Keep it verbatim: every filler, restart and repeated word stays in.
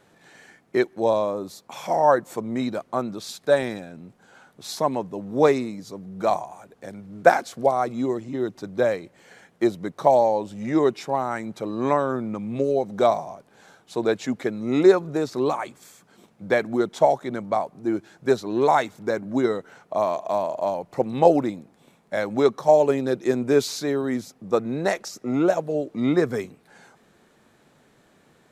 it was hard for me to understand some of the ways of God. And that's why you're here today, is because you're trying to learn the more of God so that you can live this life that we're talking about, the, this life that we're uh, uh, uh, promoting. And we're calling it in this series, The Next Level Living.